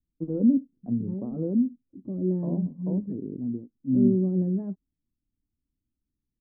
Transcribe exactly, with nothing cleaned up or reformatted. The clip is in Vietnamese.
lớn ấy, ảnh hưởng quá lớn, gọi là khó khó thể làm được. Ừ. ừ gọi là ra